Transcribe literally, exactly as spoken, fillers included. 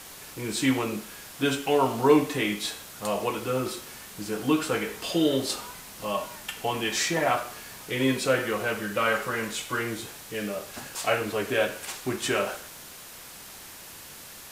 You can see when this arm rotates, uh, what it does is it looks like it pulls uh, on this shaft, and inside you'll have your diaphragm, springs, and uh, items like that, which uh,